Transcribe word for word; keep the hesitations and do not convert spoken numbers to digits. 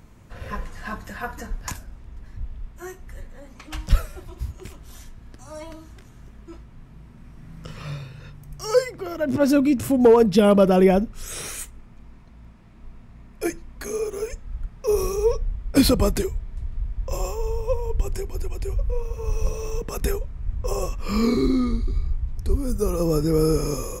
Hapte, hapte, hapte. Ai, caralho, fazer alguém fumar uma jamba, tá ligado? Ai, caralho. Ah, essa bateu. Ah, bateu, bateu, bateu. Ah, bateu. Ah, tô vendo, bateu, bateu.